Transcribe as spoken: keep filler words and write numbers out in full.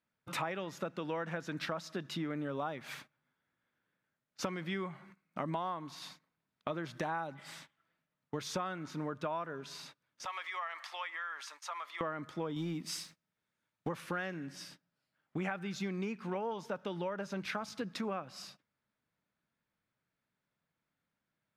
titles that the Lord has entrusted to you in your life. Some of you are moms, others dads. We're sons and we're daughters. Some of you are employers and some of you are employees. We're friends. We have these unique roles that the Lord has entrusted to us.